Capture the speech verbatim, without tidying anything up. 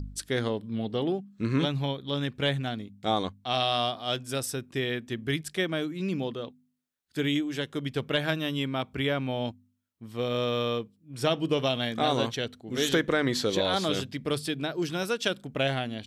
modelu, mm-hmm. len, ho, len je prehnaný. Áno. A, a zase tie, tie britské majú iný model, ktorý už akoby to preháňanie má priamo v zabudované áno. na začiatku. Už vieš, v tej premise vlastne. Áno, že ty proste na, už na začiatku preháňaš.